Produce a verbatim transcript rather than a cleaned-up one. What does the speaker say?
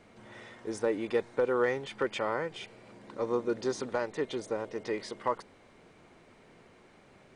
is that you get better range per charge, although the disadvantage is that it takes approximately